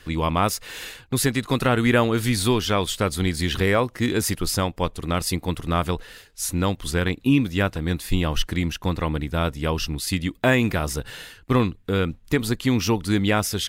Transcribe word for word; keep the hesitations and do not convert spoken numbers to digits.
e o Hamas. No sentido contrário, o Irão avisou já os Estados Unidos e Israel que a situação pode tornar-se incontornável se não puserem imediatamente fim aos crimes contra a humanidade e ao genocídio em Gaza. Bruno, uh, temos aqui um jogo de ameaças